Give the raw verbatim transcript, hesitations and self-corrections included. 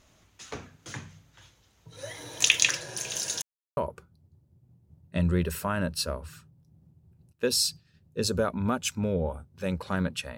Stop and redefine itself. This is about much more than climate change.